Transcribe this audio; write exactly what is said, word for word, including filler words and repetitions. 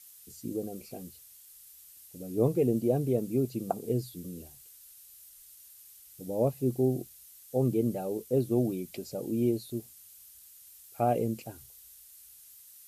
isiwe namhlanje ngoba yonke lento ihambi ihambi yothi ngqo ezweni lakhe ngoba wafika ongendawo ezowexisa uYesu pha enhlango